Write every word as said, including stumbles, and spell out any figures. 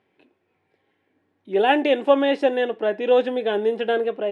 ఇలాంటి ఇన్ఫర్మేషన్ నేను ప్రతిరోజు మీకు అందించడానికి ప్రయత్నం